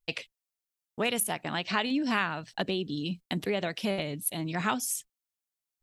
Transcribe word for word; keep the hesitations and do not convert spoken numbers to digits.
like, wait a second, like, how do you have a baby and three other kids and your house